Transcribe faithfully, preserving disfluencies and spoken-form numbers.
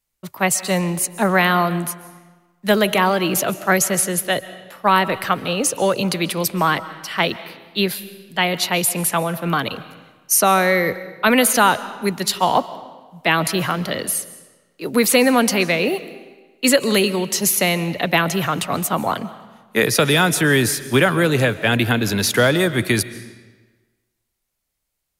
of questions around the legalities of processes that private companies or individuals might take if they are chasing someone for money. So I'm going to start with the top, bounty hunters. We've seen them on T V. Is it legal to send a bounty hunter on someone? Yeah, so the answer is we don't really have bounty hunters in Australia because